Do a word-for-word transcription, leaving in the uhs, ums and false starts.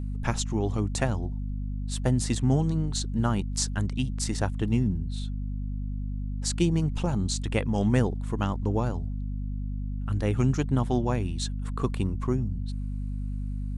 pastoral hotel, spends his mornings, nights and eats his afternoons, scheming plans to get more milk from out the well, and a hundred novel ways of cooking prunes.